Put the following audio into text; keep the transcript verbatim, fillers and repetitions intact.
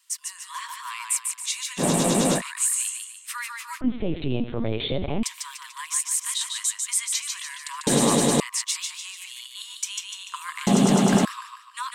For safety information and